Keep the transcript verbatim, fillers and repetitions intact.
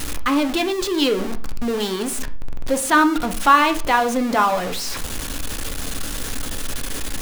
I have given to you, Louise, the sum of five thousand dollars.